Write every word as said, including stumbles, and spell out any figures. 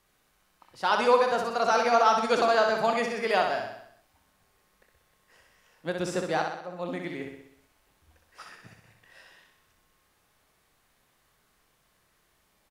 शादी हो गया दस पंद्रह साल के बाद आदमी को समझ आता है फोन किस चीज के लिए आता है, मैं तुझसे प्यार करता हूं बोलने के लिए।